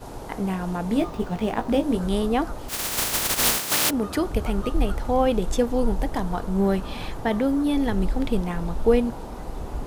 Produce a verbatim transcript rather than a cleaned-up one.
Bạn nào mà biết thì có thể update mình nghe nhé. Một chút cái thành tích này thôi để chia vui cùng tất cả mọi người. Và đương nhiên là mình không thể nào mà quên